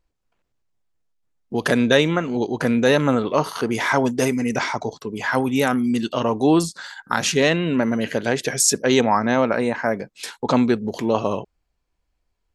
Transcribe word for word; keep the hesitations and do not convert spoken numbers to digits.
وكان دايما وكان دايما الاخ بيحاول دايما يضحك اخته، بيحاول يعمل اراجوز عشان ما ما يخليهاش تحس باي معاناة ولا اي حاجة. وكان بيطبخ لها.